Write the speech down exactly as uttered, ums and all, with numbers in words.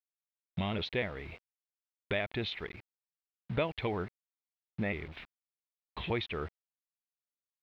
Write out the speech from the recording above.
monastery, baptistry, bell tower, nave, cloister.